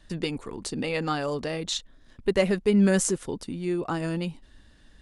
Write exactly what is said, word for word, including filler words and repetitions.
have been cruel to me in my old age, but they have been merciful to you, Ione.